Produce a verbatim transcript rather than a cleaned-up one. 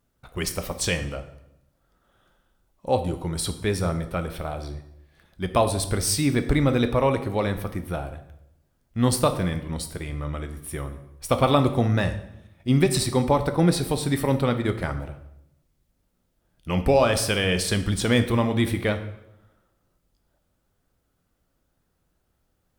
a questa faccenda. Odio come soppesa a metà le frasi, le pause espressive prima delle parole che vuole enfatizzare. Non sta tenendo uno stream, maledizioni. Sta parlando con me. Invece si comporta come se fosse di fronte a una videocamera. Non può essere semplicemente una modifica?